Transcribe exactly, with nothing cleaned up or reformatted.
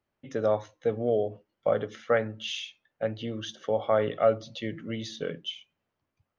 After the war by the French and used for high altitude research.